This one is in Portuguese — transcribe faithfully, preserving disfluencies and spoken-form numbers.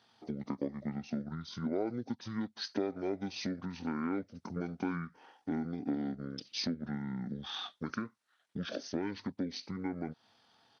comentar qualquer coisa sobre isso, e lá nunca tinha postado nada sobre Israel, porque mantém uh, uh, sobre os, como é que é? Os reféns que a Palestina mantém.